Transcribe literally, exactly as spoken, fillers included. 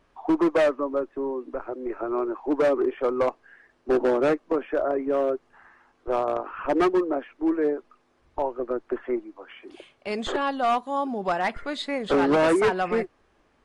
خوب برنامه‌تون، به هم میهنان خوبم. انشالله مبارک باشه ایاد و هممون مشمول عاقبت به خیری باشیم. انشالله آقا مبارک باشه. انشالله سلامت.